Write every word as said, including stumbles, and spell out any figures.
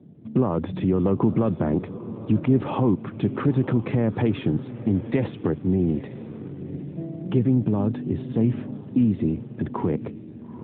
blood to your local blood bank, you give hope to critical care patients in desperate need. Giving blood is safe, easy, and quick.